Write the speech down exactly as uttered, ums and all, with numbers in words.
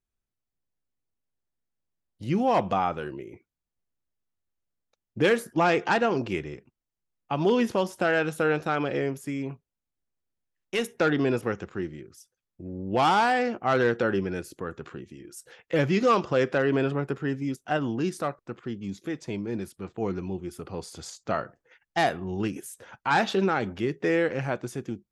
You all bother me. There's like, I don't get it. A movie's supposed to start at a certain time at A M C. It's thirty minutes worth of previews. Why are there thirty minutes worth of previews? If you're going to play thirty minutes worth of previews, at least start the previews fifteen minutes before the movie is supposed to start. At least. I should not get there and have to sit through